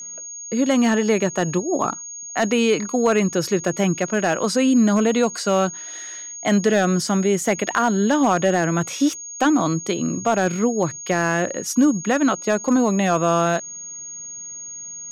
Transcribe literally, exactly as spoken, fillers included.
hur länge har det legat där då? Det går inte att sluta tänka på det där. Och så innehåller det också en dröm som vi säkert alla har, det där om att hitta någonting. Bara råka snubbla över något. Jag kommer ihåg när jag var